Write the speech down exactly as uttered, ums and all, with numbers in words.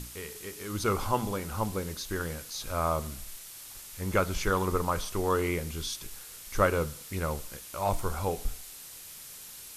it, it was a humbling, humbling experience. Um, and got to share a little bit of my story and just try to, you know, offer hope